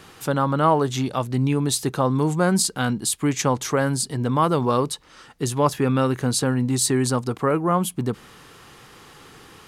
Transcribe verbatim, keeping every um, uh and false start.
phenomenology of the new mystical movements and spiritual trends in the modern world is what we are mainly concerned in this series of the programs with the